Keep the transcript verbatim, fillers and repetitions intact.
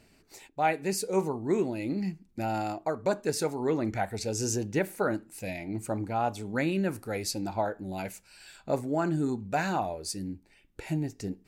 By this overruling, uh, or but this overruling, Packer says, is a different thing from God's reign of grace in the heart and life of one who bows in penitent